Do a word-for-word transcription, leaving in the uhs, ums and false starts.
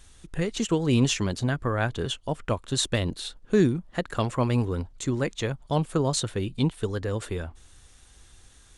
He purchased all the instruments and apparatus of Doctor Spence, who had come from England to lecture on philosophy in Philadelphia.